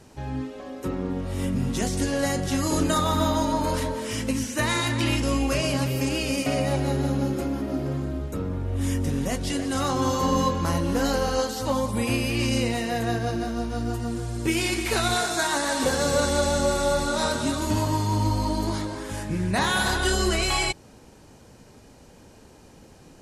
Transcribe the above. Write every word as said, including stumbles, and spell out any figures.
Just to let you know exactly the way I feel, to let you know my love's for real, because I love you. Now